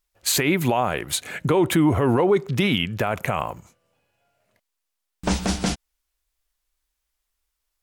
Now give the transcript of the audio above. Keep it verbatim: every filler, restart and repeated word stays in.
Save lives. Go to heroic deed dot com.